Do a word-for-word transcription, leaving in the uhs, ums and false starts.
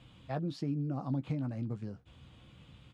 er den scenen, når amerikanerne er involveret.